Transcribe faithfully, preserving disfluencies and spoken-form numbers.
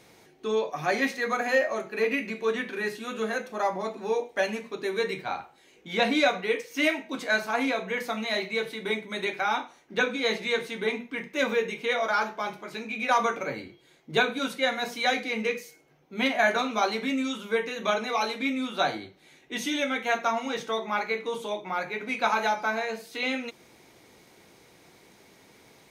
तो highest ever है और क्रेडिट डिपॉजिट रेशियो जो है थोड़ा बहुत वो पैनिक होते हुए दिखा। यही अपडेट सेम कुछ ऐसा ही अपडेट हमने एचडीएफसी बैंक में देखा, जबकि एचडीएफसी बैंक पिटते हुए दिखे और आज पांच परसेंट की गिरावट रही, जबकि उसके एमएससीआई के इंडेक्स में एड ऑन वाली भी न्यूज, वेटेज बढ़ने वाली भी न्यूज आई। इसीलिए मैं कहता हूं स्टॉक मार्केट को शॉक मार्केट भी कहा जाता है। सेम